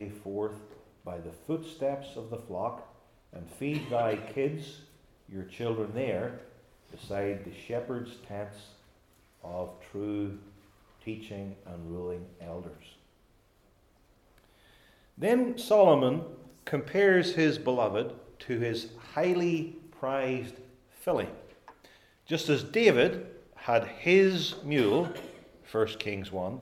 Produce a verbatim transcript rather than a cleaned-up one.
forth by the footsteps of the flock, and feed thy kids, your children there, beside the shepherd's tents of true teaching and ruling elders. Then Solomon compares his beloved to his highly prized filly. Just as David had his mule, First Kings one,